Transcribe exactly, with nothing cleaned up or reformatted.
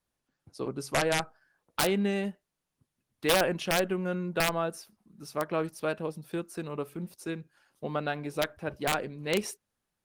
So, das war ja eine der Entscheidungen damals, das war glaube ich zweitausendvierzehn oder fünfzehn, wo man dann gesagt hat, ja, im nächsten